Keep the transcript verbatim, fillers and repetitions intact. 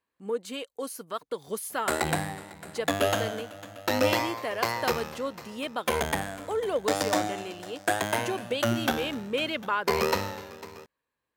مجھے اس وقت غصہ آ گیا جب ویٹر نے میری طرف توجہ دیے بغیر ان لوگوں سے آرڈر لے لیے جو بیکری میں میرے بعد آئے۔